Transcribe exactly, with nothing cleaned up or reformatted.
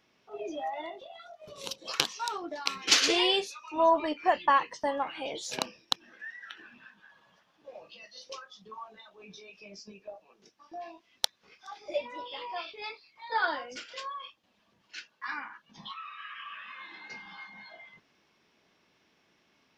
These will be put back, they're not his.